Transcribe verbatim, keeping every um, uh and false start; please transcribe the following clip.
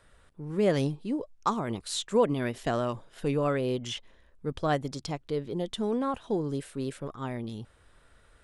"Really, you are an extraordinary fellow, for your age," replied the detective in a tone not wholly free from irony.